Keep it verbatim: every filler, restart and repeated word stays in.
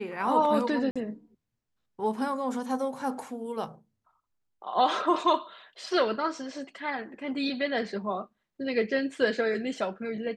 然后我朋哦，友跟我对对对，我朋友跟我说他都快哭了。哦，是我当时是看看第一遍的时候，就那个针刺的时候，有那小朋友就在